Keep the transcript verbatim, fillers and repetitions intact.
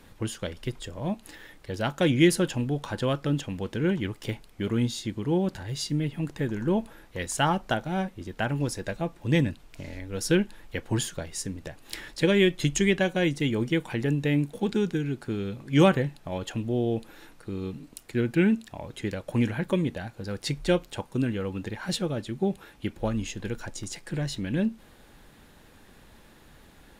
볼 수가 있겠죠. 그래서 아까 위에서 정보 가져왔던 정보들을 이렇게 이런 식으로 다 핵심의 형태들로 예, 쌓았다가 이제 다른 곳에다가 보내는 예, 것을 예, 볼 수가 있습니다. 제가 이 뒤쪽에다가 이제 여기에 관련된 코드들 그 유알엘 어, 정보 그 글을 어, 뒤에다 공유를 할 겁니다. 그래서 직접 접근을 여러분들이 하셔가지고 이 보안 이슈들을 같이 체크를 하시면은